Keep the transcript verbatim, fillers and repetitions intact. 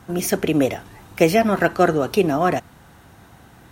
Missa primera, que ja no recordo a quina hora